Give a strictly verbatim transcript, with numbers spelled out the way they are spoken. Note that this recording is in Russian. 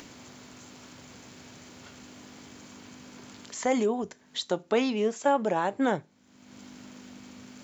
салют чтоб появился обратно